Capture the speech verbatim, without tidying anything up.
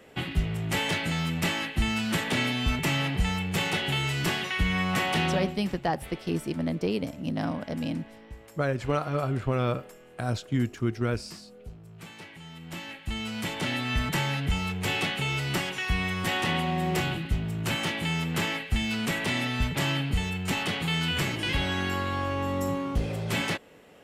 So I think that that's the case even in dating, you know, I mean. Right, I just want to, I just want to ask you to address